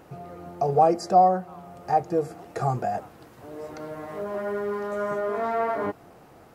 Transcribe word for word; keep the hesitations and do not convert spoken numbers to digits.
A White Star, active combat.